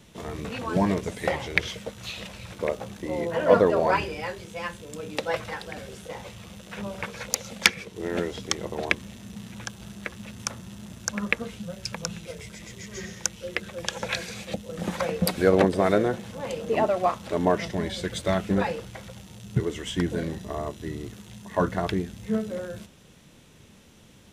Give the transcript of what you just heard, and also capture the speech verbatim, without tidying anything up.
on one of the pages, but the oh, other one. Write it. I'm just asking what you'd like that letter to say. Where is the other one? The other one's not in there? Right. The other what? The March twenty-sixth document. Right. It was received in uh, the hard copy.